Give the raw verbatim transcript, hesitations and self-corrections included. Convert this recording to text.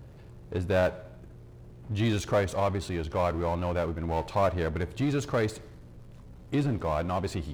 is that Jesus Christ obviously is God. We all know that. We've been well taught here. But if Jesus Christ isn't God, and obviously he